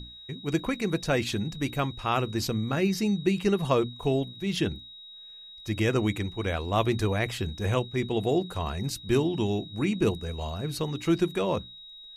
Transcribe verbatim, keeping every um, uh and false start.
with a quick invitation to become part of this amazing beacon of hope called Vision. Together we can put our love into action to help people of all kinds build or rebuild their lives on the truth of God.